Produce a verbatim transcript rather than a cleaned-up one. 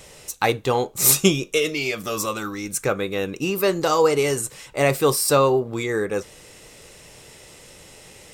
I don't see any of those other reads coming in, even though it is, and I feel so weird as